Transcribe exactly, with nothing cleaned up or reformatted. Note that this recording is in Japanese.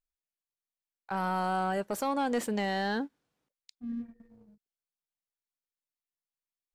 ああ、やっぱそうなんですね。うん。